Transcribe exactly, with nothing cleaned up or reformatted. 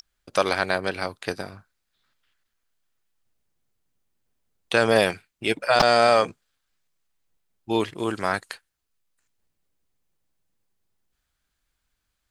الخطة اللي هنعملها وكده. تمام يبقى. قول قول معاك.